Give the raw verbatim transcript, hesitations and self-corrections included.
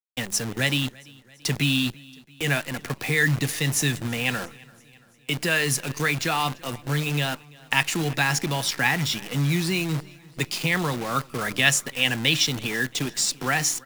and ready to be in a in a prepared defensive manner. It does a great job of bringing up actual basketball strategy and using the camera work, or I guess the animation here, to express